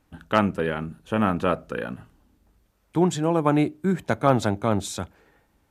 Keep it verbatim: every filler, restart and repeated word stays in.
kantajan, sanan saattajan. Tunsin olevani yhtä kansan kanssa,